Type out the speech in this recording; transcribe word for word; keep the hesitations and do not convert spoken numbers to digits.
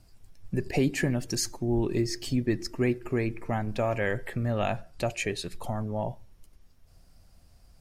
The patron of the school is Cupid's great-great-granddaughter Camilla, Duchess of Cornwall.